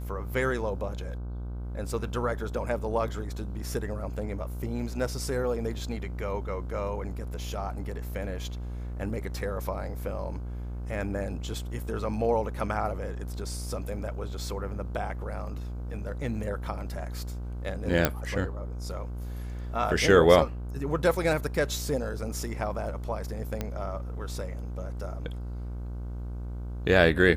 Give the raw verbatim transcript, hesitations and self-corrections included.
for a very low budget. And so the directors don't have the luxuries to be sitting around thinking about themes necessarily, and they just need to go, go, go and get the shot and get it finished and make a terrifying film. And then just, if there's a moral to come out of it, it's just something that was just sort of in the background in their in their context. And yeah, for sure. Wrote it. So, uh, for sure. Well, so we're definitely gonna have to catch Sinners and see how that applies to anything uh, we're saying. But um, yeah, I agree.